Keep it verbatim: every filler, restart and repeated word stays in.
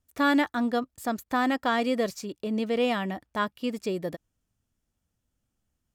സംസ്ഥാന അംഗം സംസ്ഥാന കാര്യദർശി എന്നിവരെയാണ് താക്കീത് ചെയ്തത്